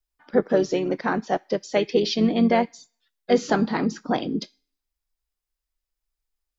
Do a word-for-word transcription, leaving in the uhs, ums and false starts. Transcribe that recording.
proposing the concept of citation index, as sometimes claimed.